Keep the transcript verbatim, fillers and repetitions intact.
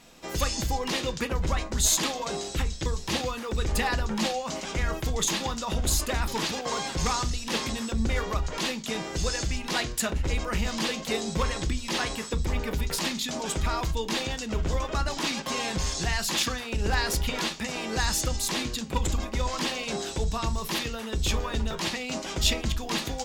Fighting for a little bit of right restored. Hyper pouring over data more. Air Force One, the whole staff aboard. Romney looking in the mirror, thinking, what it be like to Abraham Lincoln? What it be like at the brink of extinction? Most powerful man in the world by the weekend. Last train, last campaign, last stump speech and posted with your name. Obama feeling the joy and the pain. Change going forward.